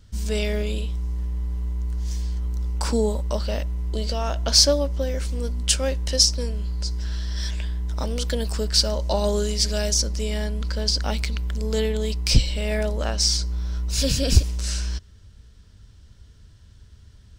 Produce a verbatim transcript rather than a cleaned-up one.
very cool. Okay, we got a silver player from the Detroit Pistons. I'm just gonna quick sell all of these guys at the end because I can literally care less.